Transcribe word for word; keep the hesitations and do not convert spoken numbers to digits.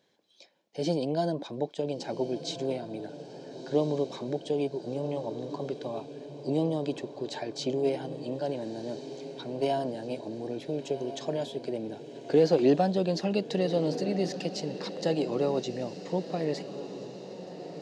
대신 인간은 반복적인 작업을 지루해야 합니다. 그러므로 반복적이고 응용력 없는 컴퓨터와 응용력이 좋고 잘 지루해하는 인간이 만나면 방대한 양의 업무를 효율적으로 처리할 수 있게 됩니다. 그래서 일반적인 설계 툴에서는 쓰리디 스케치는 갑자기 어려워지며 프로파일을 생...